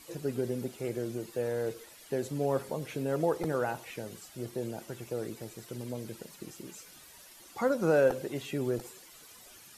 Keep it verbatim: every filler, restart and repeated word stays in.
relatively good indicator that there there's more function, there are more interactions within that particular ecosystem among different species. Part of the, the issue with